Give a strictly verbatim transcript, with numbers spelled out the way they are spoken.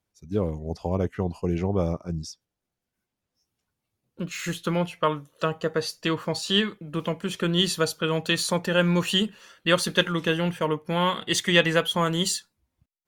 C'est-à-dire, on rentrera la queue entre les jambes à, à Nice. Justement, tu parles d'incapacité offensive, d'autant plus que Nice va se présenter sans Terem Moffi. D'ailleurs, c'est peut-être l'occasion de faire le point. Est-ce qu'il y a des absents à Nice ?